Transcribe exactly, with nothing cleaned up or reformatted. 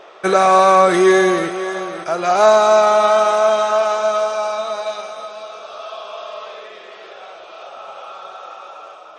الهی الهی